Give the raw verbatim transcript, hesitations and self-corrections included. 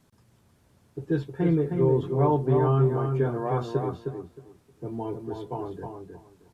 But this payment goes well beyond my generosity, the monk responded.